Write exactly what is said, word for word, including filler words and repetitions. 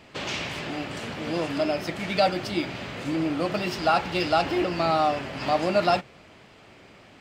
మన security guard వచ్చి లోపలేసి lock చే లాక్ చేయడం మా మా ఓనర్ లాక్